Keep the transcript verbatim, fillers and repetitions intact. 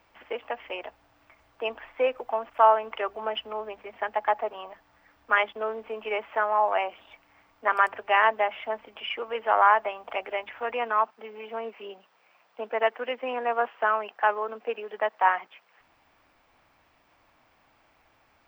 Sexta-feira. Tempo seco com sol entre algumas nuvens em Santa Catarina, mais nuvens em direção ao oeste. Na madrugada, a chance de chuva isolada entre a Grande Florianópolis e Joinville. Temperaturas em elevação e calor no período da tarde.